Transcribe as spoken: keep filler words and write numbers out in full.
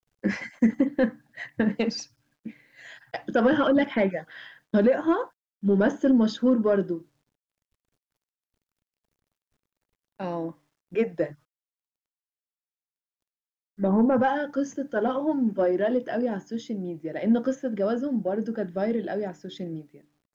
ماشي. طب انا هقول لك حاجة، طليقها ممثل مشهور برضو. اه، جدا. ما هما بقى قصة طلاقهم فايرالت قوي على السوشيال ميديا، لأن قصة جوازهم برضو كانت فايرال قوي على السوشيال ميديا.